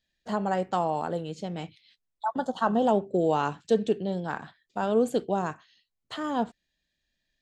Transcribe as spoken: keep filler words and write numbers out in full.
ทำอะไรต่ออะไรอย่างงี้ใช่ไหมแล้วมันจะทำให้เรากลัวจนจุดหนึ่งอะปาก็รู้สึกว่าถ้า